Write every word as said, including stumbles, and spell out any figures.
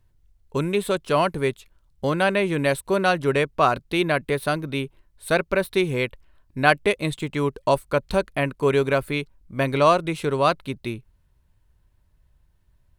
ਉੱਨੀ ਸੌ ਚੋਂਹਠ ਵਿੱਚ, ਉਹਨਾਂ ਨੇ ਯੂਨੈਸਕੋ ਨਾਲ ਜੁੜੇ ਭਾਰਤੀ ਨਾਟਯ ਸੰਘ ਦੀ ਸਰਪ੍ਰਸਤੀ ਹੇਠ ਨਾਟਯ institute of Kathak and choreography, Bangalore ਦੀ ਸ਼ੁਰੂਆਤ ਕੀਤੀ।